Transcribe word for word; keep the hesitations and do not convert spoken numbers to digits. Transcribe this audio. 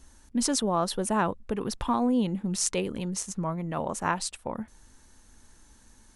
Missus Wallace was out, but it was Pauline whom stately Missus Morgan Knowles asked for.